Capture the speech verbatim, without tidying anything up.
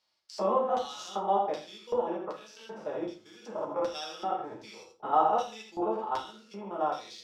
સૌના પહેલી અને પ્રોટેસ્ટન્ટ સહિત વિવિધ સંપ્રદાયોના વ્યક્તિઓ આ પૂર્ણ આનંદથી મનાવે છે.